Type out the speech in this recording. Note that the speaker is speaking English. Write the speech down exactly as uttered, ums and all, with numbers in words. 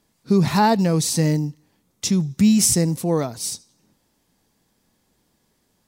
who had no sin, to be sin for us.